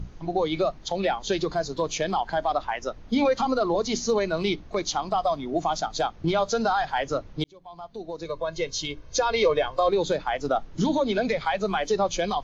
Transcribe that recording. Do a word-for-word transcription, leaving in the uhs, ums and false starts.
不过一个从两岁就开始做全脑开发的孩子，因为他们的逻辑思维能力会强大到你无法想象。你要真的爱孩子，你就帮他度过这个关键期。家里有两到六岁孩子的，如果你能给孩子买这套全脑